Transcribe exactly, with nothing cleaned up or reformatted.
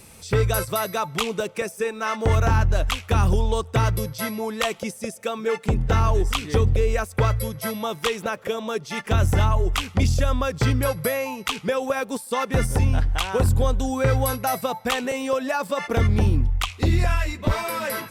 Chega as vagabunda, quer ser namorada. Carro lotado de mulher que cisca meu quintal. Joguei as quatro de uma vez na cama de casal. Me chama de meu bem, meu ego sobe assim. Pois quando eu andava a pé nem olhava pra mim. E aí boy,